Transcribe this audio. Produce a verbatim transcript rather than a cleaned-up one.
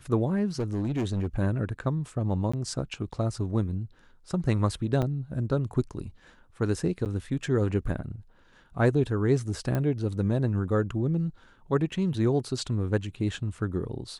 If the wives of the leaders in Japan are to come from among such a class of women, something must be done, and done quickly, for the sake of the future of Japan, either to raise the standards of the men in regard to women, or to change the old system of education for girls.